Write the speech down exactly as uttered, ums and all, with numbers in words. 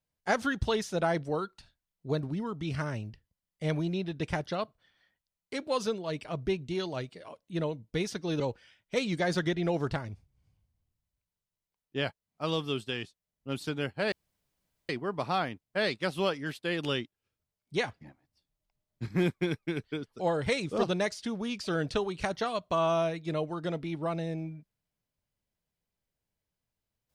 every place that I've worked, when we were behind and we needed to catch up, it wasn't like a big deal. Like, you know, basically though, hey, you guys are getting overtime. Yeah, I love those days. When I'm sitting there, hey, hey, we're behind. Hey, guess what? You're staying late. Yeah. Damn it. Or, hey, for oh. the next two weeks or until we catch up, uh, you know, we're going to be running